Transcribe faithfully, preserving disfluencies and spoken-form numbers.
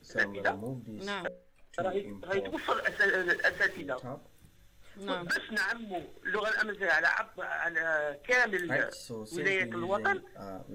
نعم غادي توصل الاساتذه نعم باش نعموا اللغه الامازيغيه على على كامل ولايات الوطن.